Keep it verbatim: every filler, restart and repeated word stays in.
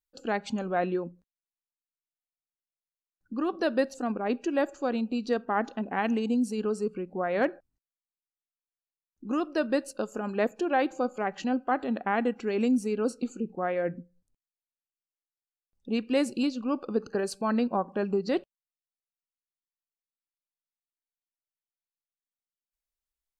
fractional value. Group the bits from right to left for integer part and add leading zeros if required. Group the bits from left to right for fractional part and add trailing zeros if required. Replace each group with corresponding octal digit.